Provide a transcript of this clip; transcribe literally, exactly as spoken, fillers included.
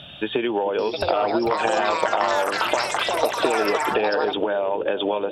The City Royals. Uh, we will have our Fox affiliate there as well, as well as